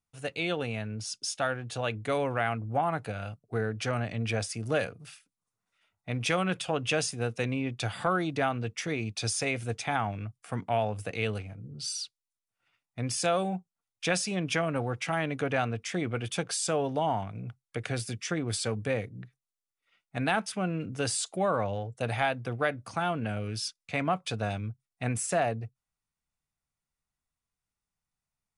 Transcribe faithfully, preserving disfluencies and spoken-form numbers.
the aliens started to like go around Wanaka where Jonah and Jesse live. And Jonah told Jesse that they needed to hurry down the tree to save the town from all of the aliens. And so Jesse and Jonah were trying to go down the tree, but it took so long because the tree was so big. And that's when the squirrel that had the red clown nose came up to them and said,